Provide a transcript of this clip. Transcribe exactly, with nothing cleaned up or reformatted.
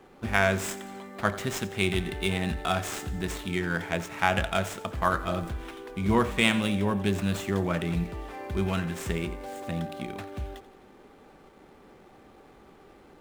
has participated in us this year, has had us a part of your family, your business, your wedding. We wanted to say thank you.